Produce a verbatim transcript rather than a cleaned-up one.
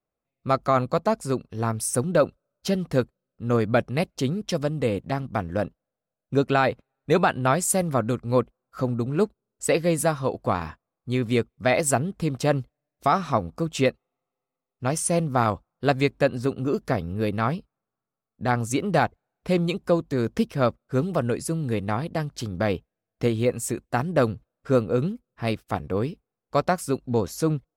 mà còn có tác dụng làm sống động, chân thực, nổi bật nét chính cho vấn đề đang bàn luận. Ngược lại, nếu bạn nói xen vào đột ngột, không đúng lúc, sẽ gây ra hậu quả như việc vẽ rắn thêm chân, phá hỏng câu chuyện. Nói xen vào là việc tận dụng ngữ cảnh người nói, đang diễn đạt, thêm những câu từ thích hợp hướng vào nội dung người nói đang trình bày, thể hiện sự tán đồng, hưởng ứng hay phản đối, có tác dụng bổ sung